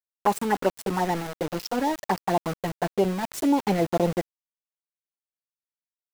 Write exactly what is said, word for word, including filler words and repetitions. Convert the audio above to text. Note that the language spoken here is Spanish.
pasan aproximadamente dos horas hasta la concentración máxima en el torrente.